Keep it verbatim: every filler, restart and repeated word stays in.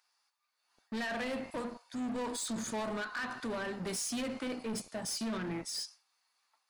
La red obtuvo su forma actual de siete estaciones.